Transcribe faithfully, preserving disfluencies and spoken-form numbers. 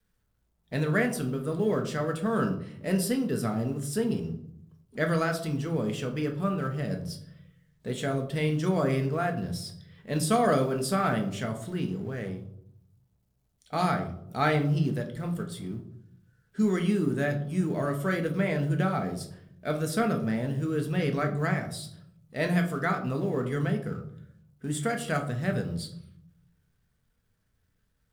And the ransomed of the Lord shall return, and sing to Zion with singing. Everlasting joy shall be upon their heads. They shall obtain joy and gladness, and sorrow and sighing shall flee away. I, I am he that comforts you. Who are you that you are afraid of man who dies, of the Son of Man who is made like grass, and have forgotten the Lord your Maker, who stretched out the heavens,